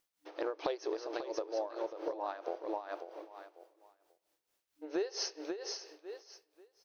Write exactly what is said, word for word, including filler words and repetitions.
and replace it with something a little bit more reliable, reliable, reliable. This, this, this, this